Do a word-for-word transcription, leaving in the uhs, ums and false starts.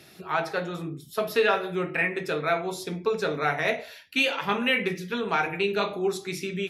आज का जो सबसे ज्यादा जो ट्रेंड चल रहा है वो सिंपल चल रहा है कि हमने डिजिटल मार्केटिंग का कोर्स किसी भी